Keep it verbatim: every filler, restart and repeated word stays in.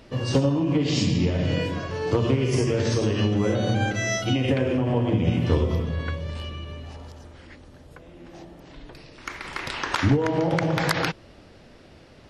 Sono lunghe ciglia, protese verso le nuvole, in eterno movimento. L'uomo